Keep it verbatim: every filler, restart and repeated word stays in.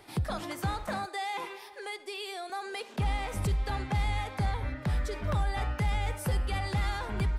quand je les entendais me dire non mais qu'est-ce tu t'embêtes, tu te prends la tête, ce gars-là n'est